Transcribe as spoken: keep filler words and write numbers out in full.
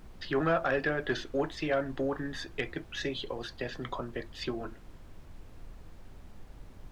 Das junge Alter des Ozeanbodens ergibt sich aus dessen Konvektion.